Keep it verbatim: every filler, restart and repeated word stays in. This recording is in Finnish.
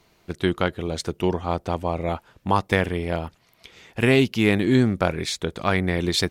löytyy kaikenlaista turhaa tavaraa, materiaa. Reikien ympäristöt, aineelliset